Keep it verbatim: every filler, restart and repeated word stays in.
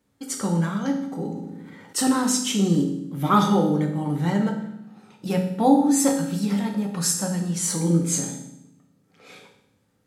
Lidskou nálepku, co nás činí vahou nebo lvem, je pouze a výhradně postavení slunce.